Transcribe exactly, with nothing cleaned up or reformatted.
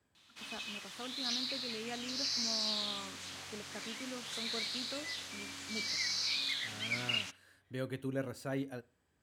O sea, me pasaba últimamente que leía libros como que los capítulos son cortitos y muchos. Ah, veo que tú le rezáis al,